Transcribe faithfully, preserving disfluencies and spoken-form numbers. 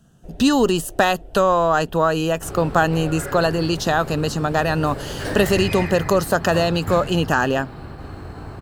più rispetto ai tuoi ex compagni di scuola del liceo che invece magari hanno preferito un percorso accademico in Italia?